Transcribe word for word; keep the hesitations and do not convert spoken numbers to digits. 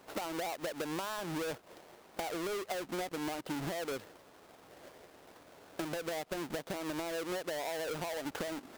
found out that the mine here at Lee opened up in nineteen hundred. And but I think by the time the mine opened up, they were already hauling train,